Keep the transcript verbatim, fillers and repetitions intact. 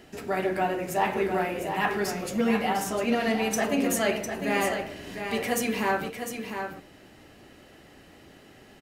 The writer got it exactly right, and that person was really an asshole. You know what I mean? So I think it's like that because you have because you have.